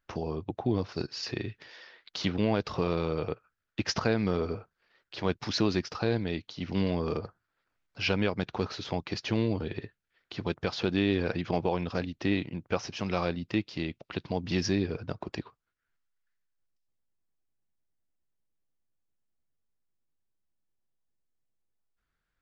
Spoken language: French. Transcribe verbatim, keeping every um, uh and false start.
pour euh, beaucoup, hein, fa- c'est qui vont être euh, extrêmes, euh, qui vont être poussés aux extrêmes et qui vont euh, jamais remettre quoi que ce soit en question et qui vont être persuadés, euh, ils vont avoir une réalité, une perception de la réalité qui est complètement biaisée euh, d'un côté, quoi.